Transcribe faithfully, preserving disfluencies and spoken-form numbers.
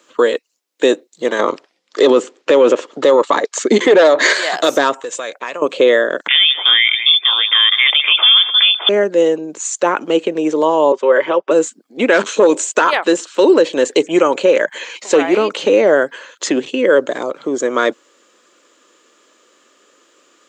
separate that, you know, it was, there was a, there were fights, you know, yes. about this. Like, I don't care. Then stop making these laws or help us, you know, stop yeah. this foolishness if you don't care. So right. you don't care to hear about who's in my